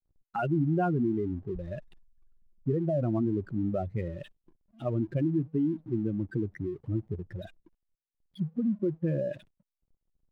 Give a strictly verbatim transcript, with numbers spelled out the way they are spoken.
அது இல்லாத நிலையிலும் கூட இரண்டாயிரம் ஆண்டுகளுக்கு முன்பாக அவன் கணிதத்தை இந்த மக்களுக்கு உணர்த்திருக்கிறார். இப்படிப்பட்ட